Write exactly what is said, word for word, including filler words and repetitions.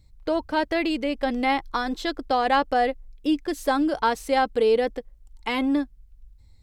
धोखाधड़ी दे कन्नै आंशक तौरा पर इक संघ आसेआ प्रेरत ऐन्न.